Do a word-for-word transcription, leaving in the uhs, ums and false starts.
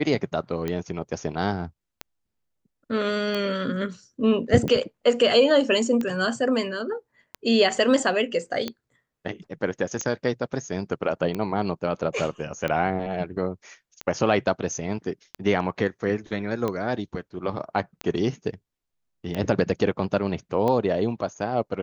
Diría que está todo bien si no te hace nada. Mm, mm, es que, es que hay una diferencia entre no hacerme nada y hacerme saber que está ahí. Ey, eh, pero te hace saber que ahí está presente, pero hasta ahí nomás no te va a tratar de hacer algo. Pues solo ahí está presente. Digamos que él fue el dueño del hogar y pues tú lo adquiriste. Y él tal vez te quiere contar una historia, hay un pasado, pero